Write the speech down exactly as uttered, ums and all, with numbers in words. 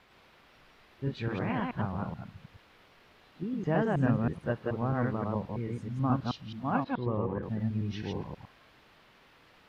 The giraffe, however, he does notice that the water level is much, much lower than usual.